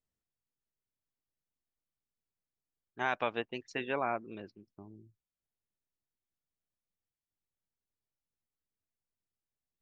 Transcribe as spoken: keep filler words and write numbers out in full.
Ah, pra ver tem que ser gelado mesmo. Então,